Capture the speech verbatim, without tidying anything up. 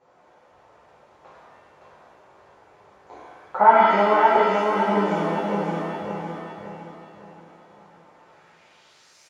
Как дела?